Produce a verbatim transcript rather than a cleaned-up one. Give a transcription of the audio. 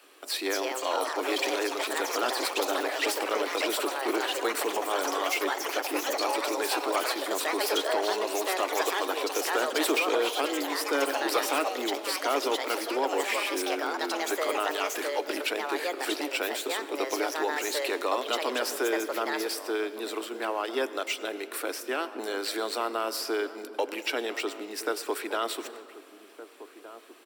o odpowiedzi na jedną z interpelacji składanych przez parlamentarzystów, których poinformowałem o naszej takiej bardzo trudnej sytuacji w związku z tą nową ustawą o dochodach J S T. No i cóż, pan minister uzasadnił, wskazał prawidłowość wykonania tych obliczeń, tych wyliczeń w stosunku do powiatu łomżyńskiego. Natomiast dla mnie jest niezrozumiała jedna przynajmniej kwestia związana z obliczeniem przez Ministerstwo Finansów